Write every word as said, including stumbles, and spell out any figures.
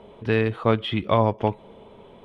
Gdy chodzi o